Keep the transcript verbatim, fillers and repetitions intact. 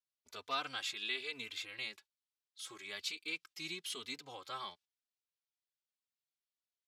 दपार नाशिल्ले हे निर्शेणेंत सुर्याची एक तिरीप सोदीत भोंवतां हांव.